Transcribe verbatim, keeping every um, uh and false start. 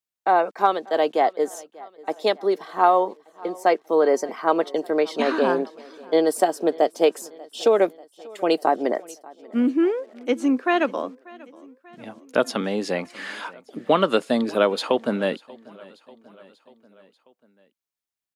uh, comment that I get is, I can't believe how insightful it is and how much information yeah. I gained in an assessment that takes short of twenty-five minutes. Mm-hmm. It's incredible. Yeah, that's amazing. One of the things that I was hoping that